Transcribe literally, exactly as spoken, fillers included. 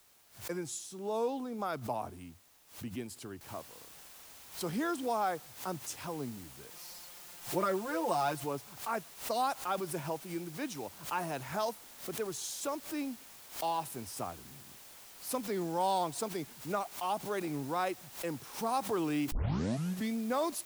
And then slowly my body begins to recover. So here's why I'm telling you this. What I realized was I thought I was a healthy individual. I had health, but there was something off inside of me. Something wrong, something not operating right and properly, beknownst